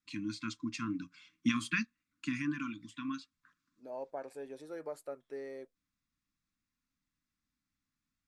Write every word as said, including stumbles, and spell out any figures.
que uno está escuchando. ¿Y a usted qué género le gusta más? No, parce, yo sí soy bastante